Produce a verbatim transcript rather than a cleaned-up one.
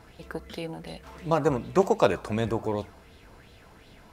いくっていうので、まあでもどこかで止めどころ